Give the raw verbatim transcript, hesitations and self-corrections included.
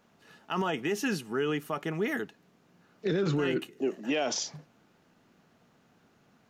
I'm like, this is really fucking weird. It is weird. Like, yes.